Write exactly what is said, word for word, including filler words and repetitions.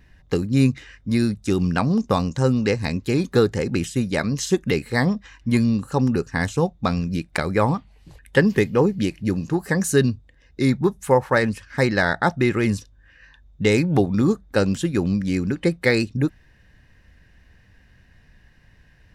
tự nhiên như chườm nóng toàn thân để hạn chế cơ thể bị suy giảm sức đề kháng, nhưng không được hạ sốt bằng việc cạo gió. Tránh tuyệt đối việc dùng thuốc kháng sinh, ibuprofen hay là aspirin. Để bù nước, cần sử dụng nhiều nước trái cây, nước